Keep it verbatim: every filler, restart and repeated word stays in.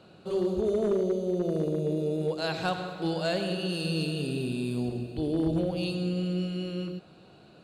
أحق أن يرضوه إن